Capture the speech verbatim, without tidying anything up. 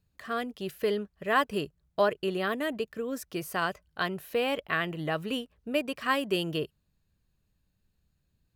खान की फिल्म राधे और इलियाना डिक्रूज़ के साथ अनफेयर एंड लवली में दिखाई देंगे।